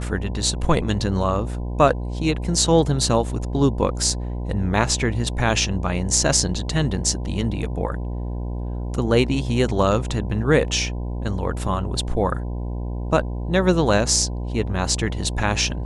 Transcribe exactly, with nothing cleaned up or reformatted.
suffered a disappointment in love, but he had consoled himself with blue books and mastered his passion by incessant attendance at the India Board. The lady he had loved had been rich, and Lord Fawn was poor, but nevertheless he had mastered his passion.